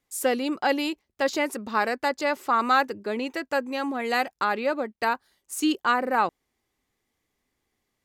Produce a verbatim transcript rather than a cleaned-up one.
सलीम अली तशेंच भारताचे फामाद गणिततज्ञ म्हणल्यार आर्यभट्टा, सी आर राव.